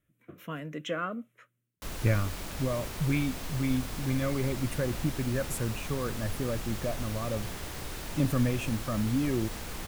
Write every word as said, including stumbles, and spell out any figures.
find the job. Yeah, well, we we we know we we try to keep these episodes short, and I feel like we've gotten a lot of information from you.